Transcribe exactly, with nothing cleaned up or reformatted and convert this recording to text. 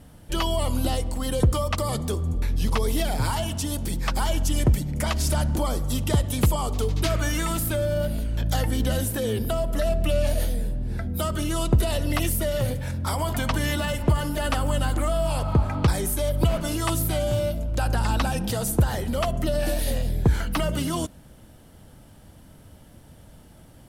Do I'm like with a go-go-to. You go here, I G P, I G P. Catch that boy, you get the photo. W say, evidence day, no play play. No be you tell me say, I want to be like Bandana when I grow up. I say, no be you say, Dada I like your style, no play. No be you.